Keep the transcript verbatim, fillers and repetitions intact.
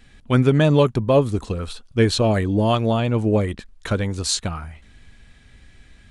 When the men looked above the cliffs, they saw a long line of white cutting the sky.